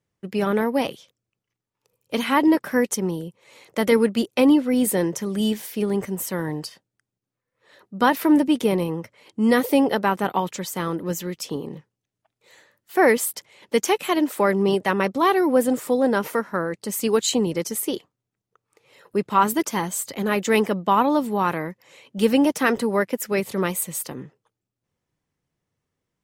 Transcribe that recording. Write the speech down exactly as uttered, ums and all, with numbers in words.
would be on our way. It hadn't occurred to me that there would be any reason to leave feeling concerned. But from the beginning, nothing about that ultrasound was routine. First, the tech had informed me that my bladder wasn't full enough for her to see what she needed to see. We paused the test, and I drank a bottle of water, giving it time to work its way through my system.